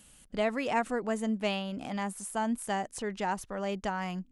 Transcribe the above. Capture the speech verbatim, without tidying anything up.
But every effort was in vain, and as the sun set, Sir Jasper lay dying.